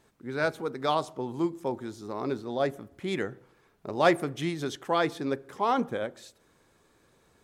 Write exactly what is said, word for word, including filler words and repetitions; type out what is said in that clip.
because that's what the Gospel of Luke focuses on, is the life of Peter, the life of Jesus Christ in the context